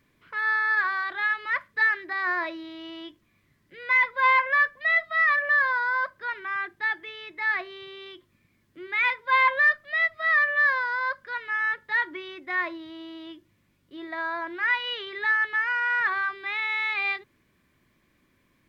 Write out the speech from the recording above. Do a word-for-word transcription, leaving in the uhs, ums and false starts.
Haramasztandaig, megvárlak, megvárlak a náltabidaig, megvárlak, megvárlak a náltabidaig, Ilona, Ilona, meg.